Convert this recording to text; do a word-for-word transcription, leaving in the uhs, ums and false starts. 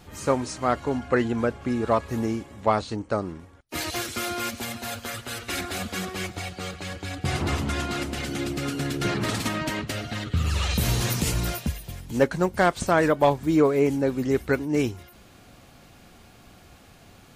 សូមស្វាគមន៍ប្រិយមិត្តពីរដ្ឋធានី Washingtonនៅក្នុងការផ្សាយរបស់ វី អូ เอ នៅវេលាព្រឹកនេះ